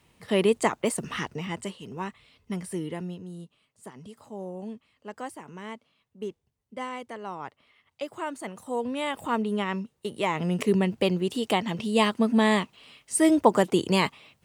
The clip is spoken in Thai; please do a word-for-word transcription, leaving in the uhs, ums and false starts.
เคยได้จับได้สัมผัสนะคะจะเห็นว่าหนังสืออะมีมีสันที่โค้งแล้วก็สามารถบิดได้ตลอดไอ้ความสันโค้งเนี่ยความดีงามอีกอย่างหนึ่งคือมันเป็นวิธีการทำที่ยากมากๆซึ่งปกติเนี่ย